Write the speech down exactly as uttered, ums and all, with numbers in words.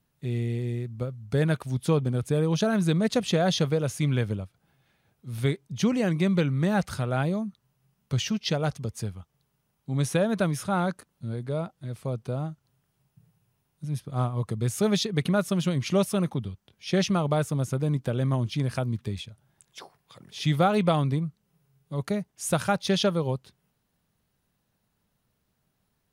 בין הקבוצות, בין הרצליה לירושלים, זה מצ'אפ שהיה שווה לשים לב אליו. וג'וליאן גמבל מההתחלה היום, פשוט שלט בצבע. הוא מסיים את המשחק, רגע, איפה אתה? איזה מספר? אה, אוקיי, בכמעט עשרים ושמונה, עם שלוש עשרה נקודות, שש מ-ארבע עשרה מהשדה, נתעלם מהעונשין, אחד מתשע. שבעה ריבאונדים, אוקיי? סחט שש עבירות.